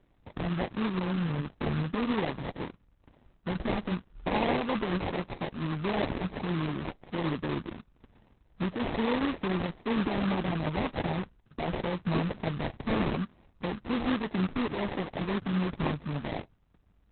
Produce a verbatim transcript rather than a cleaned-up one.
and what you will need in the video mode. We're talking all the basics that you will need to use for your baby. With this series, there's a free download on our website, best life moms hub dot com, that gives you the complete list of everything we're talking about.